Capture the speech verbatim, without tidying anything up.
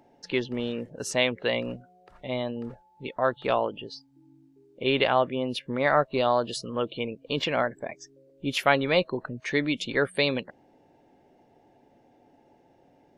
This gives me the same thing. And the archaeologist. Aid Albion's premier archaeologist in locating ancient artifacts. Each find you make will contribute to your fame and